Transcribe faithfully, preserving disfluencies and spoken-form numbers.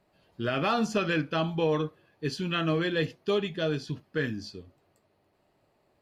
La danza del tambor es una novela histórica de suspenso.